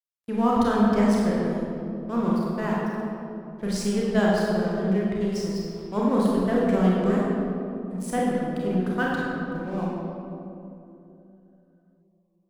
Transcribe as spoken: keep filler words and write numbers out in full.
He walked on desperately, almost fast, proceeded thus for a hundred paces, almost without drawing breath, and suddenly came in contact with the wall.